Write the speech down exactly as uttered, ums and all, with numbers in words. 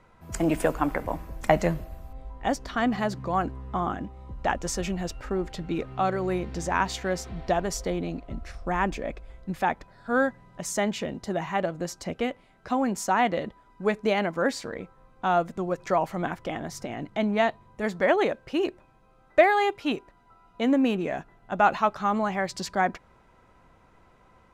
And you feel comfortable? I do. As time has gone on, that decision has proved to be utterly disastrous, devastating, and tragic. In fact, her ascension to the head of this ticket coincided with the anniversary of the withdrawal from Afghanistan. And yet there's barely a peep, barely a peep in the media about how Kamala Harris described